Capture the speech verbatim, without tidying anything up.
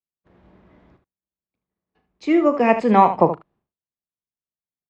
中国初の国